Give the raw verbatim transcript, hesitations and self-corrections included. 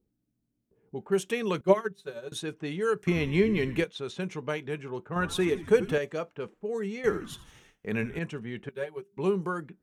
Well, Christine Lagarde says if the European Union gets a central bank digital currency, it could take up to four years. In an interview today with Bloomberg